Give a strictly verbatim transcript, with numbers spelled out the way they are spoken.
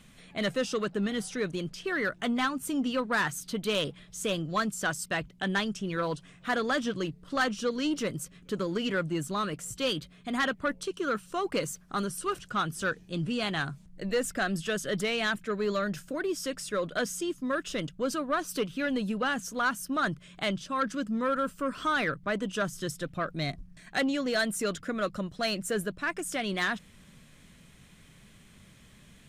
An official with the Ministry of the Interior announcing the arrest today, saying one suspect, a nineteen-year-old, had allegedly pledged allegiance to the leader of the Islamic State and had a particular focus on the SWIFT concert in Vienna. This comes just a day after we learned forty-six-year-old Asif Merchant was arrested here in the U S last month and charged with murder for hire by the Justice Department. A newly unsealed criminal complaint says the Pakistani national